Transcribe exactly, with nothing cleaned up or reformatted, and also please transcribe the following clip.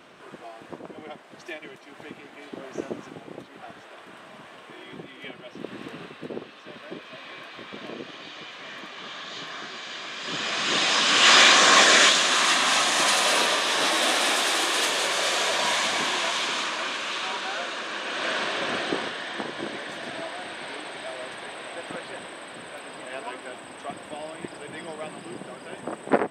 Um, and we have stand here with two fake A K forty-sevens and one two half stuff. You, you get arrested for it. Truck following you, because they go around the loop, don't they?